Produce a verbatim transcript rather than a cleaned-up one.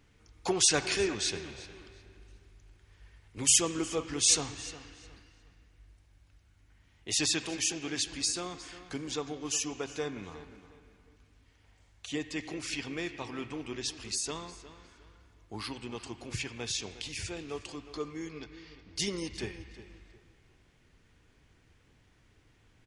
consacrés au Seigneur. Nous sommes le peuple saint. Et c'est cette onction de l'Esprit Saint que nous avons reçue au baptême, qui a été confirmée par le don de l'Esprit Saint au jour de notre confirmation, qui fait notre commune dignité.